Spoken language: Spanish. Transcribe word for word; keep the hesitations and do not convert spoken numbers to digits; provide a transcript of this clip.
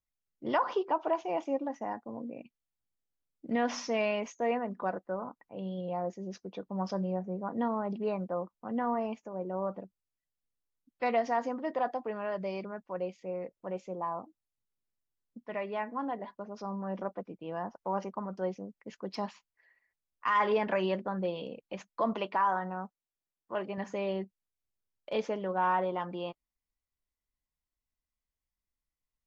lógica, por así decirlo, o sea, como que, no sé, estoy en el cuarto y a veces escucho como sonidos y digo, no, el viento, o no esto, o el otro. Pero, o sea, siempre trato primero de irme por ese, por ese lado. Pero ya cuando las cosas son muy repetitivas, o así como tú dices, que escuchas a alguien reír donde es complicado, ¿no? Porque no sé, es el lugar, el ambiente.